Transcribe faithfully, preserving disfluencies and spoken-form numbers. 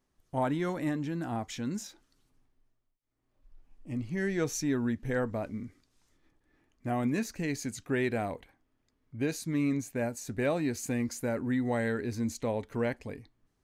Audio Engine Options, and here you'll see a Repair button. Now in this case it's grayed out. This means that Sibelius thinks that Rewire is installed correctly.